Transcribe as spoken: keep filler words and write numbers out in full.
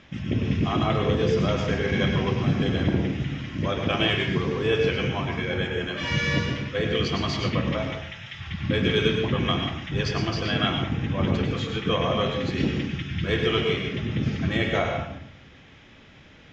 ఆనాడు వైఎస్ రాజశేఖర రెడ్డి గారి ప్రభుత్వం అయితేనేమి, వారి తనయుడు ఇప్పుడు వైఎస్ జగన్మోహన్ రెడ్డి గారు అయితేనేమి రైతుల సమస్యల పట్ల, రైతులు ఎదుర్కొంటున్న ఏ సమస్యనైనా వాళ్ళ చిత్తశుద్ధితో ఆలోచించి రైతులకి అనేక